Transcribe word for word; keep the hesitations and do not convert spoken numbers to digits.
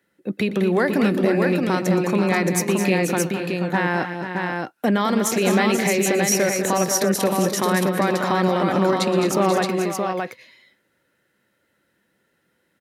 people who work in the, in the meat plants who are coming out and speaking and kind of speaking, uh, uh, anonymously in many cases, and certain politics done stuff in the time, Brian O'Connell and R T E as well, like,